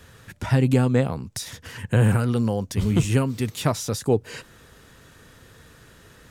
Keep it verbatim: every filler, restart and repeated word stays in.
pergament eller någonting och gömt i ett kassaskåp.